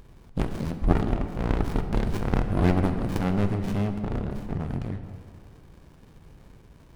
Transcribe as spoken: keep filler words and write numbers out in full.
Another example of that reminder.